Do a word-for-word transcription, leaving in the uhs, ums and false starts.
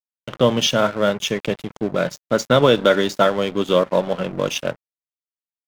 اقدام شهروند شرکتی خوب است، پس نباید برای سرمایه‌گذارها مهم باشد.